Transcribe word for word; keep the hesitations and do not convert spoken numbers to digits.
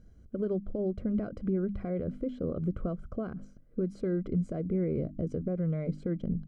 The little Pole turned out to be a retired official of the twelfth class, who had served in Siberia as a veterinary surgeon.